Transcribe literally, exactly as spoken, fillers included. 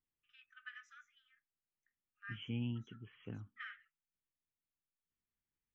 Gente do céu.